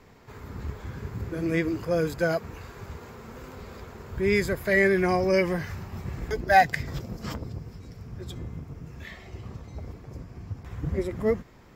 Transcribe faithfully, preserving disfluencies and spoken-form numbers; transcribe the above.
then leave them closed up. Bees are fanning all over. Look back. There's a, there's a group